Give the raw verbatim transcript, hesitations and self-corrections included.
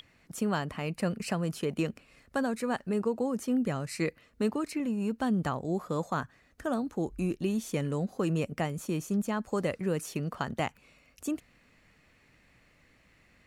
青瓦台称尚未确定。半岛之外，美国国务卿表示，美国致力于半岛无核化。特朗普与李显龙会面，感谢新加坡的热情款待。今天